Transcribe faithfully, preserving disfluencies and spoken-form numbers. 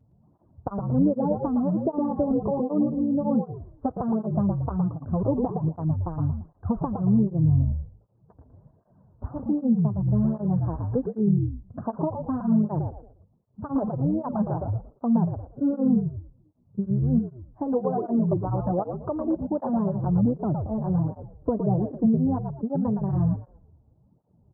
ตอนน้องเด็กเล่าให้ฟังว่าแกโดนโกงโน่นนี่โน่นสไตล์ในการฟังของเขารูปแบบในการฟังเขาฟังน้องมียังไงเท่าที่มีจำได้นะคะก็คือเขาก็ฟังแบบฟังแบบเงียบอะค่ะฟังแบบอืมอืมให้รู้ว่ายังอยู่กับเราแต่ว่าก็ไม่ได้พูดอะไรค่ะไม่ได้ตอบแทนอะไรส่วนใหญ่ก็จะเงียบเงียบนาน